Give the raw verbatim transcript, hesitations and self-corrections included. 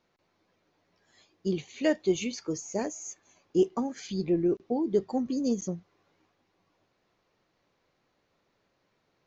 Il flotte jusqu'au sas et enfile le haut de combinaison.